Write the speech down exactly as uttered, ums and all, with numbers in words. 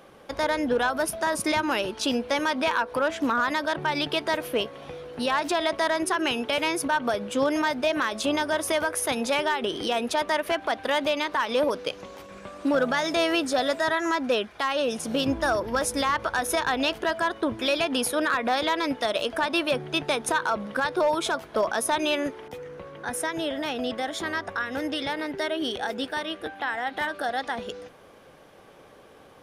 जलतरण दुरावस्था असल्यामुळे चिंतेमध्ये आक्रोश महानगरपालिकेतर्फे या जलतरणचा मेंटेनन्स बाबत जून मध्ये माजी नगरसेवक संजय गाडे यांच्यातर्फे पत्र देण्यात आले होते। मुरबालदेवी जलतरणमध्ये टाइल्स, भिंत व स्लॅब असे अनेक प्रकार तुटलेले दिसून आढळल्यानंतर एखादी व्यक्ती त्याचा अपघात होऊ शकतो असा निर्णय असा निर्णय निदर्शनात आणून दिल्यानंतरही अधिकारी टाळाटाळ करत आहेत।